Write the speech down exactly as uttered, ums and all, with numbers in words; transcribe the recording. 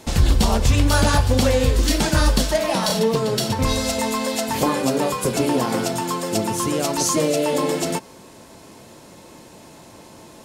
I'll dream my life away, dreaming of the day I would find my love to be on. When you see all my shit.